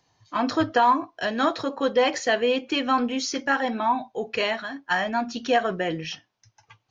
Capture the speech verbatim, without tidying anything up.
Entre-temps, un autre codex avait été vendu séparément au Caire à un antiquaire belge.